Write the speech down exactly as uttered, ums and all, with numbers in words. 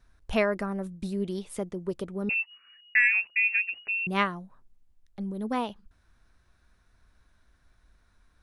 "Paragon of beauty," said the wicked woman. "Now," and went away.